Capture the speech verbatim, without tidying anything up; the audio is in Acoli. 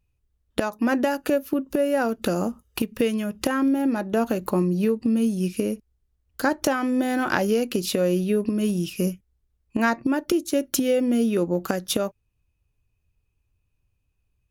Dok ma dakke pud pe yaw to, kipenyo tamme ma dok i kom yub me yike, ka tam meno aye kicoyo i yub me yike. Ngat ma ticce tye me yubo kacok.